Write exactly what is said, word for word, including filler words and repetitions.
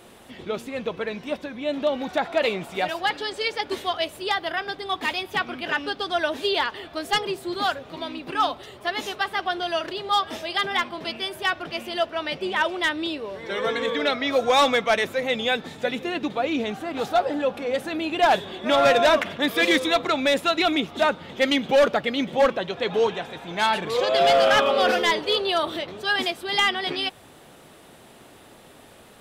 Lo siento, pero en ti estoy viendo muchas carencias. Pero guacho, en serio esa es tu poesía. De rap no tengo carencia porque rapeo todos los días, con sangre y sudor, como mi bro. ¿Sabes qué pasa cuando lo rimo? Hoy gano la competencia porque se lo prometí a un amigo. Se lo prometiste a un amigo, wow, me parece genial. Saliste de tu país, en serio, ¿sabes lo que es emigrar? No, ¿verdad? En serio, hice una promesa de amistad. ¿Qué me importa? ¿Qué me importa? Yo te voy a asesinar. Yo te meto rap como Ronaldinho. Soy Venezuela, no le niegues.